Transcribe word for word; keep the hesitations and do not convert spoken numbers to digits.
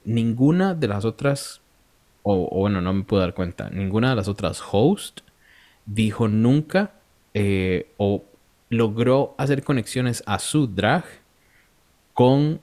ninguna de las otras, o, o bueno, no me puedo dar cuenta, ninguna de las otras hosts dijo nunca eh, o logró hacer conexiones a su drag con